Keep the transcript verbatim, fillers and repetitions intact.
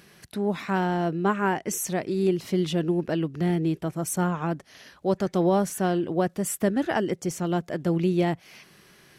مفتوحة مع إسرائيل في الجنوب اللبناني تتصاعد وتتواصل وتستمر الاتصالات الدولية.